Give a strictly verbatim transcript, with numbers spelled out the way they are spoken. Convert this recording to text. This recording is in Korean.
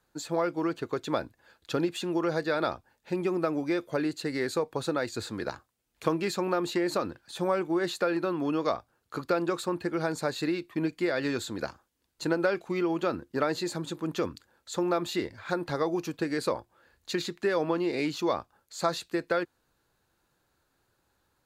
생활고를 겪었지만 전입신고를 하지 않아 행정당국의 관리체계에서 벗어나 있었습니다. 경기 성남시에선 생활고에 시달리던 모녀가 극단적 선택을 한 사실이 뒤늦게 알려졌습니다. 지난달 구일 오전 열한 시 삼십 분쯤 성남시 한 다가구 주택에서 칠십 대 어머니 A씨와 사십 대 딸